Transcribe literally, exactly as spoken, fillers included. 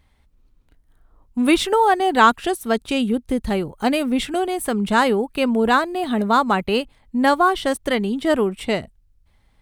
વિષ્ણુ અને રાક્ષસ વચ્ચે યુદ્ધ થયું અને વિષ્ણુને સમજાયું કે મુરાનને હણવા માટે નવા શસ્ત્રની જરૂર છે.